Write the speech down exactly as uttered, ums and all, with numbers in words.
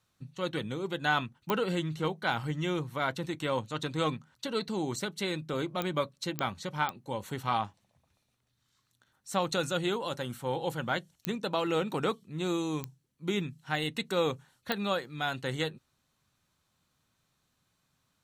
cho đội tuyển nữ Việt Nam với đội hình thiếu cả Huỳnh Như và Trần Thị Kiều do chấn thương, trước đối thủ xếp trên tới ba mươi bậc trên bảng xếp hạng của FIFA. Sau trận giao hữu ở thành phố Offenbach, những tờ báo lớn của Đức như Bild hay Kicker khen ngợi màn thể hiện